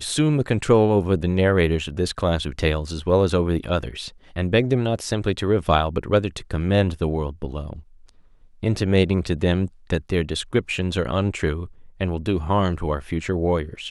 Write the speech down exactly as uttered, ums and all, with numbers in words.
assume the control over the narrators of this class of tales as well as over the others, and beg them not simply to revile, but rather to commend the world below, intimating to them that their descriptions are untrue and will do harm to our future warriors.